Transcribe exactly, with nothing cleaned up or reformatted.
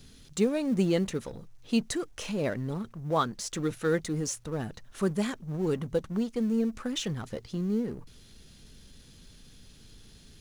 During the interval, he took care not once to refer to his threat, for that would but weaken the impression of it, he knew.